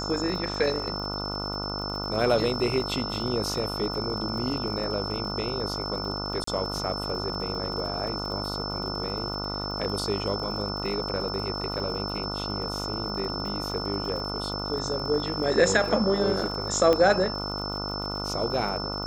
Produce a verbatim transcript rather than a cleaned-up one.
coisas diferentes. Não, ela vem derretidinha, assim, é feita no do milho, né? Ela vem bem, assim, quando o pessoal que sabe fazer bem lá em Goiás, nossa, quando vem, aí você joga uma manteiga pra ela derreter, que ela vem quentinha, assim, delícia, viu, Jefferson? Coisa boa demais. Essa é a pamonha salgada, é? Salgada,